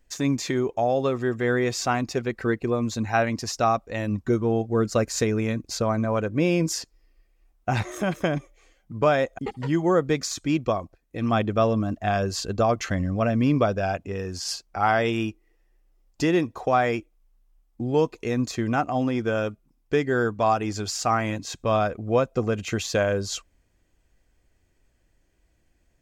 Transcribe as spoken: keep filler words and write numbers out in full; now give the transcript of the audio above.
listening to all of your various scientific curriculums and having to stop and Google words like salient, so I know what it means. But you were a big speed bump in my development as a dog trainer. And what I mean by that is I didn't quite look into not only the bigger bodies of science, but what the literature says.